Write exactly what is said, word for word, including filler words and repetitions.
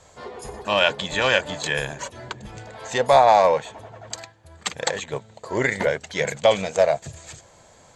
O, jaki idzie, o, jak idzie. Zjebało się. Weź go, kurwa, pierdolne zaraz.